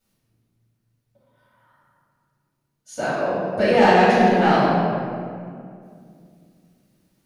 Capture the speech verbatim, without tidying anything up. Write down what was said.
So, but yeah, I've actually done well.